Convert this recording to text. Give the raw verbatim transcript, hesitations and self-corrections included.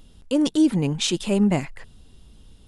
In the evening she came back.